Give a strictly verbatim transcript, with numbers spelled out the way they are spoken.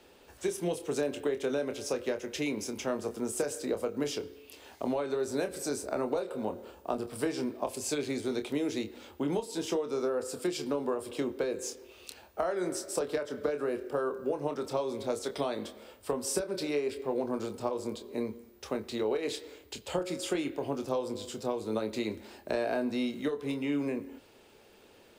This must present a great dilemma to psychiatric teams in terms of the necessity of admission. And while there is an emphasis, and a welcome one, on the provision of facilities within the community, we must ensure that there are a sufficient number of acute beds. Ireland's psychiatric bed rate per one hundred thousand has declined from seventy-eight per one hundred thousand in two thousand eight to thirty-three per one hundred thousand in two thousand nineteen, uh, and the European Union